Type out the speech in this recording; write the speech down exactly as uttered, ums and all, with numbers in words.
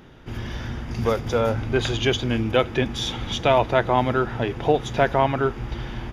But uh, this is just an inductance style tachometer, a pulse tachometer.